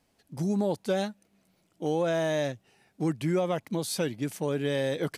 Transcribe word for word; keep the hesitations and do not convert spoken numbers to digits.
god måte, og eh, hvor du har vært med å sørge for økonomi.